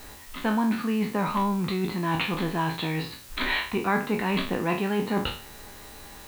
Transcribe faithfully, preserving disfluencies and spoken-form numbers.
Someone flees their home due to natural disasters. The Arctic ice that regulates our